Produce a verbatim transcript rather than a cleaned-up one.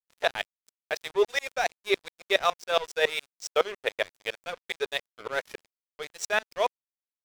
Okay. Actually, we'll leave that here. We can get ourselves a stone pickaxe again. That would be the next progression. We can sand drop.